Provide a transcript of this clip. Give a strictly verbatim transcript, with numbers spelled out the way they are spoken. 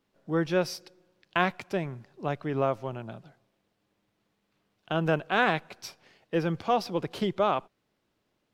we're just acting like we love one another. And an act is impossible to keep up